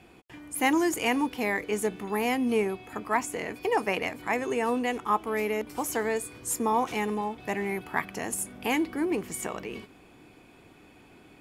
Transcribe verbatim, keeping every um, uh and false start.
Santa Luz Animal Care is a brand new, progressive, innovative, privately owned and operated, full-service, small animal veterinary practice and grooming facility.